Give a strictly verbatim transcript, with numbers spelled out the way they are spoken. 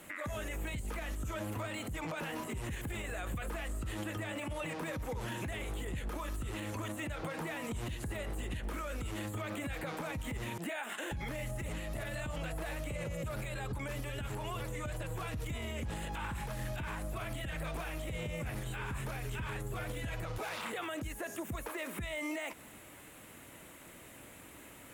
Oni pleșcați, șoți păriți în balanții Fila, fasați, șledeanii, muli, pepu Nike, Gucci, Gucci na parteani Șeți, Bruni, swagi na kapaki Dia, Messi, dia la unga sake Kutoke la kumenjo na kumuti yosa swagi Ah, ah, swagi na kapaki Ah, ah, swagi na kapaki Yamangisa two four seven neck